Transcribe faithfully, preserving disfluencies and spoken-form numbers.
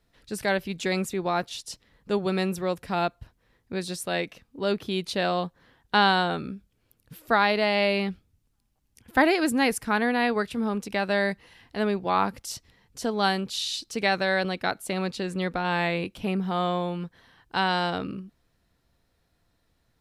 just got a few drinks. We watched the Women's World Cup. It was just like low key chill. Um, Friday, Friday it was nice. Connor and I worked from home together, and then we walked to lunch together and like got sandwiches nearby. Came home. Um,